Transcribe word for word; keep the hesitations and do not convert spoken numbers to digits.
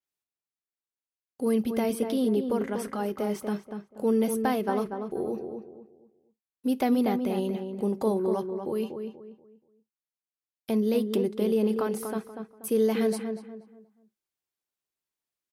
Kuin pitäisi kiinni porraskaiteesta, kunnes päivä loppuu. Mitä minä tein, kun koulu loppui? En leikkinyt veljeni kanssa, sillä hän